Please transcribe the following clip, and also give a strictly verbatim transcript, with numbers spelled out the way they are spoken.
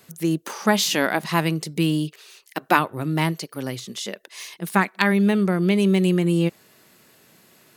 the pressure of having to be about romantic relationship. In fact, I remember many, many, many years